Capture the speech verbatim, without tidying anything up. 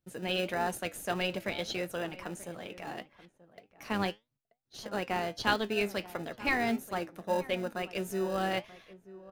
and they address like so many different issues when it comes to like uh, kind of like ch- like uh, child abuse, like from their parents, like the whole thing with like Azula